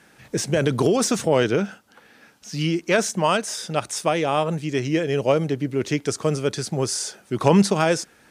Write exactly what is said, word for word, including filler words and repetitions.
Es ist mir eine große Freude, Sie erstmals nach zwei Jahren wieder hier in den Räumen der Bibliothek des Konservatismus willkommen zu heißen.